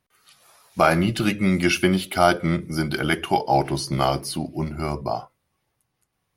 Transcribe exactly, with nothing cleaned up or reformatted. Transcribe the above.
Bei niedrigen Geschwindigkeiten sind Elektroautos nahezu unhörbar.